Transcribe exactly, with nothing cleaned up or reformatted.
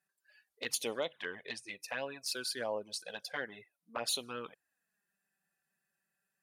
Its director is the Italian sociologist and attorney Massimo Enrico.